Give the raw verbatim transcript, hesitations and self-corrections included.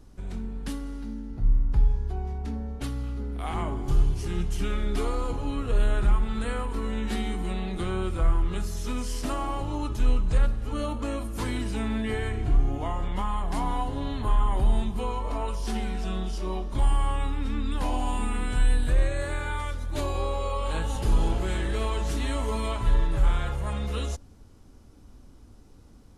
I want you to know that I'm never leaving, 'cause I miss the snow till death will be freezing. Yeah, you are my home, my home for all seasons. So come on, let's go. Let's go below zero and hide from the